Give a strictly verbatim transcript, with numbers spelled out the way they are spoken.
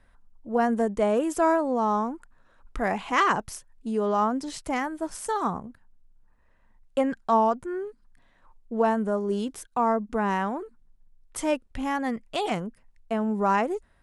When the days are long, perhaps you'll understand the song. In autumn, when the leaves are brown, take pen and ink and write it